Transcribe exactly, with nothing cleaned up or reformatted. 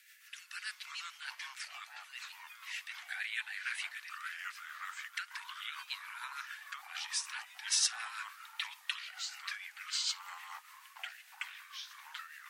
Non baratemi l'attenzione, pecucaria la grafica del Tantogli la maestà del Sa, tutto il